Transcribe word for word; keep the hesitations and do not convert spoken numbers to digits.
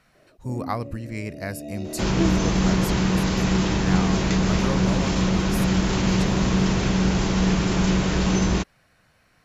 who I'll abbreviate as M T for privacy reasons. Now, my girl no longer works